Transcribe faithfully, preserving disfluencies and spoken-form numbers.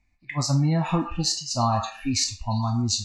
It was a mere hopeless desire to feast upon my misery.